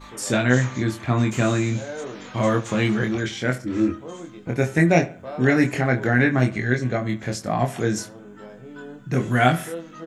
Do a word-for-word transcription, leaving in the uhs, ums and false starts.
Center, he was penalty killing, power play, regular shift. Mm-hmm. But the thing that really kind of grinded my gears and got me pissed off was the ref